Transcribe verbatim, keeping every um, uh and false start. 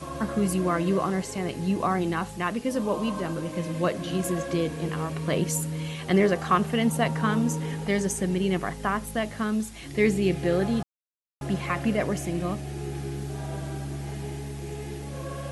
for whose you are, you will understand that you are enough, not because of what we've done, but because of what Jesus did in our place. And there's a confidence that comes. There's a submitting of our thoughts that comes. There's the ability to be happy that we're single.